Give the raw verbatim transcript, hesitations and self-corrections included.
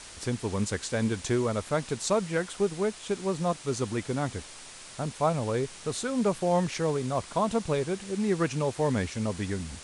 Its influence extended to and affected subjects with which it was not visibly connected, and finally assumed a form surely not contemplated in the original formation of the Union.